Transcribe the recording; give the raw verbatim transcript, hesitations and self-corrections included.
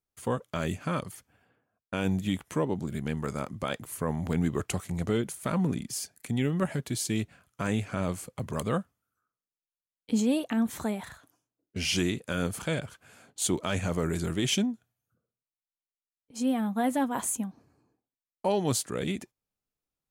for I have. And you probably remember that back from when we were talking about families. Can you remember how to say, I have a brother? J'ai un frère. J'ai un frère. So I have a reservation? J'ai une réservation. Almost right.